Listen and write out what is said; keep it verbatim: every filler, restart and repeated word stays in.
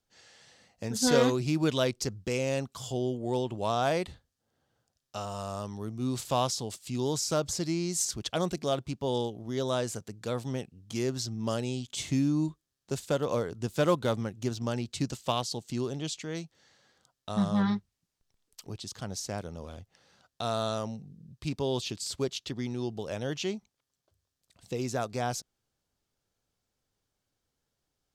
And mm-hmm. so he would like to ban coal worldwide, um, remove fossil fuel subsidies, which I don't think a lot of people realize that the government gives money to the federal, or the federal government gives money to the fossil fuel industry, um, mm-hmm. which is kind of sad in a way. Um, people should switch to renewable energy, phase out gas